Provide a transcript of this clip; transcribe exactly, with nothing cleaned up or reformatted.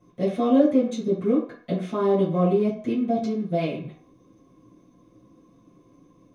They followed them to the brook and fired a volley at them, but in vain.